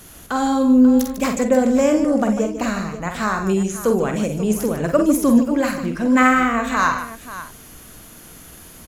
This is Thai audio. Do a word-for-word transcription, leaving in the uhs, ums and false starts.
เอ่ออยากจะเดินเล่นดูบรรยากาศนะคะมีสวนเห็นมีสวนแล้วก็มีซุ้มกุหลาบอยู่ข้างหน้าค่ะ